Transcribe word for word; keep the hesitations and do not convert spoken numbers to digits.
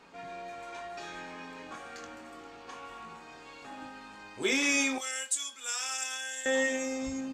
We were too blind